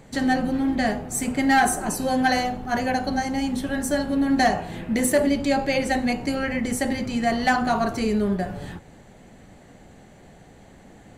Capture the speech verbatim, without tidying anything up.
നൽകുന്നുണ്ട്. സിക്നസ് അസുഖങ്ങളെ മറികടക്കുന്നതിന് ഇൻഷുറൻസ് നൽകുന്നുണ്ട്. ഡിസബിലിറ്റി ഓഫ് പേഴ്സൺ വ്യക്തികളുടെ ഡിസബിലിറ്റി ഇതെല്ലാം കവർ ചെയ്യുന്നുണ്ട്.